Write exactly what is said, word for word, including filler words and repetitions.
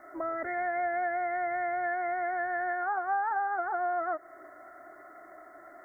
मारे